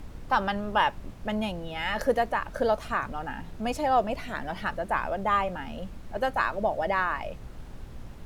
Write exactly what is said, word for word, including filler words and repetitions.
แต่มันแบบมันอย่างเงี้ยคือจ๊ะจ๋าคือเราถามแล้วนะไม่ใช่เราไม่ถามเราถามจ๊ะจ๋าว่าได้ไหมแล้วจ๊ะจ๋าก็บอกว่าได้